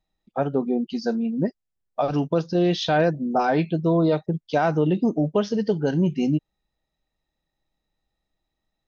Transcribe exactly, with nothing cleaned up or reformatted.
भर दोगे उनकी जमीन में, और ऊपर से शायद लाइट दो या फिर क्या दो, लेकिन ऊपर से भी तो गर्मी देनी।